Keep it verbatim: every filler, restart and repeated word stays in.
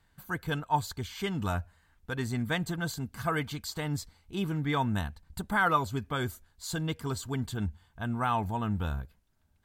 African Oskar Schindler, but his inventiveness and courage extends even beyond that, to parallels with both Sir Nicholas Winton and Raoul Wallenberg.